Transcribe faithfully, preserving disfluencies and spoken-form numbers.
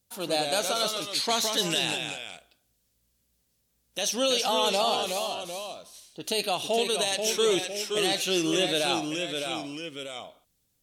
for that. That's, That's on us to trust in that. that. That's really, That's really on, us on, on us to take a hold, to take of, that, hold truth of that truth and actually live, and actually it, out. live it out. Live it out.